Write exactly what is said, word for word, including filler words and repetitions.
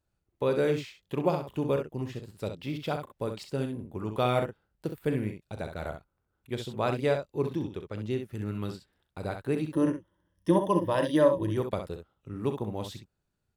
پٲدٲش تٔرۄہَ اکتوبر کُنوُہ شیٚتھ تہٕ ژتجی چھِ اکھ پٲکِستٲنۍ گلوکار تہٕ فلمی اداکارہ یۄسہ واریاہ اردو تہٕ پنجابی فلمن منٛز اداکٲری کٔر تمو کوٚر واریاہ ؤرۍیَو پتہٕ لوٗکہٕ موسیقی